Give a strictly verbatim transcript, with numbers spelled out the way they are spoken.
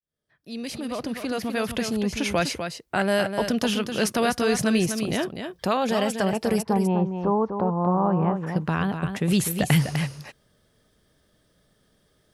I myśmy chyba o tym chwilę rozmawiały wcześniej, nim przyszłaś, ale, ale o tym też, że restaurator jest na miejscu, nie? nie? To, że restaurator jest na miejscu, to jest chyba oczywiste.